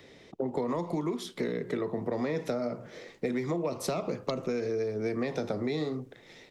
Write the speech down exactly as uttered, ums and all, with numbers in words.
o con Oculus, que, que lo compró Meta. El mismo WhatsApp es parte de, de- de Meta también.